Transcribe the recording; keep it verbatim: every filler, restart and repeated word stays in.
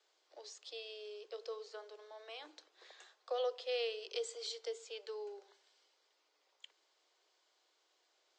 os que eu tô usando no momento. Coloquei esses de tecido